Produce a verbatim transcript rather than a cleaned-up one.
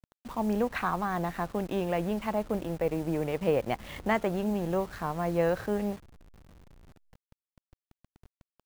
พอมีลูกค้ามานะคะคุณอิงและยิ่งถ้าได้คุณอิงไปรีวิวในเพจเนี่ยน่าจะยิ่งมีลูกค้ามาเยอะขึ้น